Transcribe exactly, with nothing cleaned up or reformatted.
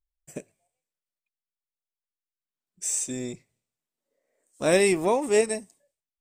Sim. Mas aí, vamos ver, né?